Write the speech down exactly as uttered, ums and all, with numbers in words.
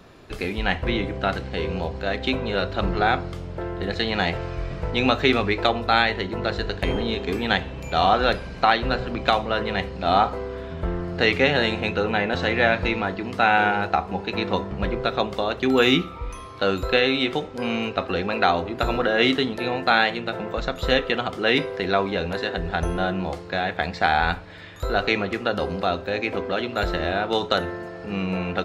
kiểu như này. Ví dụ chúng ta thực hiện một cái chiếc như là thumb flap thì nó sẽ như này, nhưng mà khi mà bị cong tay thì chúng ta sẽ thực hiện nó như kiểu như này. Đó, tức là tay chúng ta sẽ bị cong lên như này. Đó, thì cái hiện, hiện tượng này nó xảy ra khi mà chúng ta tập một cái kỹ thuật mà chúng ta không có chú ý từ cái giây phút tập luyện ban đầu, chúng ta không có để ý tới những cái ngón tay, chúng ta không có sắp xếp cho nó hợp lý, thì lâu dần nó sẽ hình thành nên một cái phản xạ là khi mà chúng ta đụng vào cái kỹ thuật đó chúng ta sẽ vô tình um, thực